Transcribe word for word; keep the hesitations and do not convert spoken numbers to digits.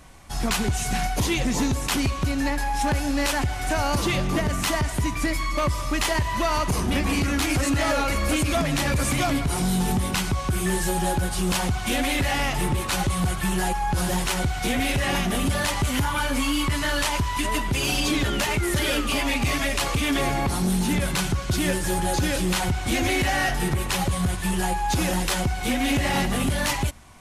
Complete stop. Yeah. Cause you speaking that slang that I talk. Yeah. That sassy tempo with that walk. Maybe the reason that all the team may never see me. I'm years older, but you like. Give me that. You be talking like you like what I got. Give me that. I know you like it how I lead and I like you could be in the back saying give me, give me, give me. I'm years older, but you like. Give me that. You be talking like you like what I got. Give me that. I know you like it.